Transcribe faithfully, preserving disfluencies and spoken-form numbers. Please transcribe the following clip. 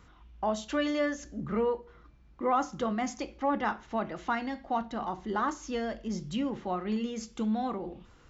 Australia's gross domestic product for the final quarter of last year is due for release tomorrow.